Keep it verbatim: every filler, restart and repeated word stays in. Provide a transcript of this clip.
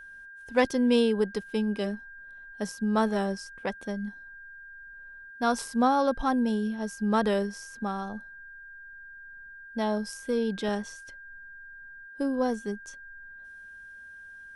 Threaten me with the finger, as mothers threaten. Now smile upon me as mothers smile. Now say just, who was it